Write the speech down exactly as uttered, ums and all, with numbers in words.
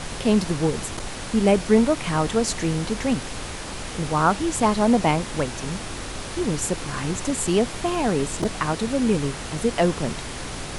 came to the woods, he led Brindle Cow to a stream to drink. And while he sat on the bank waiting, he was surprised to see a fairy slip out of the lily as it opened.